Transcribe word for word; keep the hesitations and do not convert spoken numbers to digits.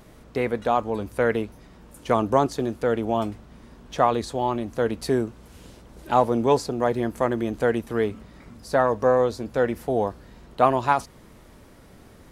David Dodwell in thirty, John Brunson in thirty-one, Charlie Swan in thirty-two, Alvin Wilson right here in front of me in thirty-three, Sarah Burrows in thirty-four, Donald Haskell